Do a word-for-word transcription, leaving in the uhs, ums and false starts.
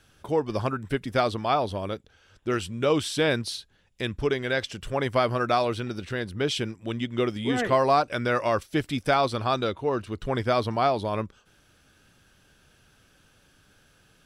Accord with one hundred fifty thousand miles on it, there's no sense in putting an extra twenty-five hundred dollars into the transmission when you can go to the used right. car lot and there are fifty thousand Honda Accords with twenty thousand miles on them.